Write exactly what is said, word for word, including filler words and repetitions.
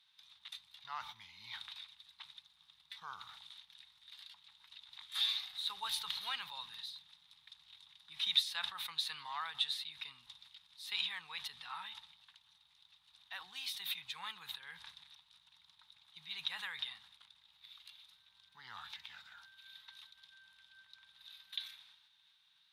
Not me. Her. So what's the point of all this? You keep separate from Sinmara just so you can sit here and wait to die? At least if you joined with her, you'd be together again. We are together.